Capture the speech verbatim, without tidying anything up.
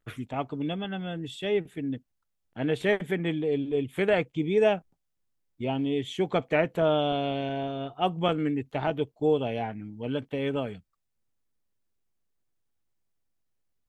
مش متعاقب. انما انا ما- مش شايف ان، انا شايف ان ال- ال- الفرق الكبيره يعني الشوكه بتاعتها اكبر من اتحاد الكوره يعني. ولا انت ايه رايك؟